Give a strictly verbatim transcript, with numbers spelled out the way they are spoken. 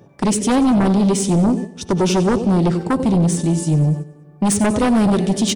Крестьяне молились ему, чтобы животные легко перенесли зиму. Несмотря на энергетическую